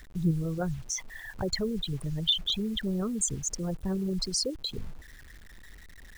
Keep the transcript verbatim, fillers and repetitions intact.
You were right. I told you that I should change my answers till I found one to suit you.